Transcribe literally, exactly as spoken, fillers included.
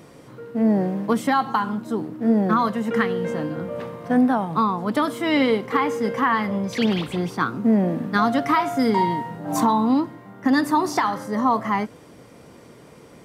嗯，我需要帮助，嗯，然后我就去看医生了。真的？嗯，我就去开始看心理咨商，嗯，然后就开始从可能从小时候开始。